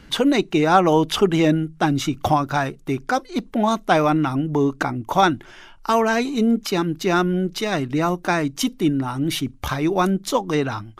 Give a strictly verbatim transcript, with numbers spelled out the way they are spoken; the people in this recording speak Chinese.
春的街仔路出现，但是看起来就甲一般台湾人无同款。后来因渐渐才会了解，这群人是排湾族的人。